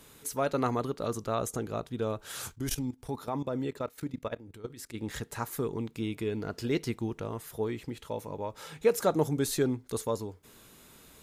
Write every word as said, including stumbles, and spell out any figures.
Jetzt weiter nach Madrid, also da ist dann gerade wieder ein bisschen Programm bei mir, gerade für die beiden Derbys gegen Getafe und gegen Atletico, da freue ich mich drauf, aber jetzt gerade noch ein bisschen, das war so